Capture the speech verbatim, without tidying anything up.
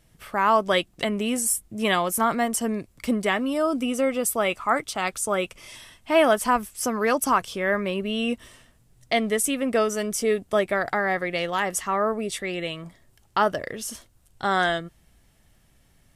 proud, like, and these, you know, it's not meant to condemn you. These are just like heart checks, like, hey, let's have some real talk here. Maybe, and this even goes into like our, our everyday lives. How are we treating others? Um,